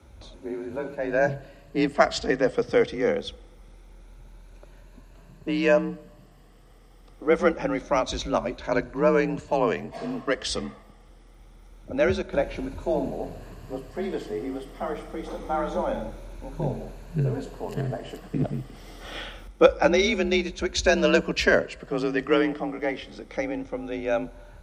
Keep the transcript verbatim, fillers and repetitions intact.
It was okay there. He in fact stayed there for thirty years. The um, Reverend Henry Francis Lyte had a growing following in Brixham. And there is a connection with Cornwall, because previously he was parish priest at Marazion in Cornwall. Mm. There is a Cornwall connection. But, and they even needed to extend the local church because of the growing congregations that came in from the um,